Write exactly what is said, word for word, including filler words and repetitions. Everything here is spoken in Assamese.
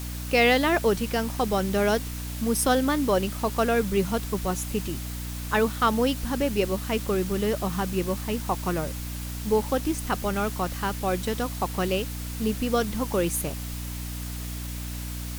কেৰালাৰ অধিকাংশ বন্দৰত মুছলমান বণিকসকলৰ বৃহৎ উপস্থিতি আৰু সাময়িকভাৱে ব্যৱসায় কৰিবলৈ অহা ব্যৱসায়ীসকলৰ বসতি স্থাপনৰ কথা পৰ্যটকসকলে লিপিবদ্ধ কৰিছে।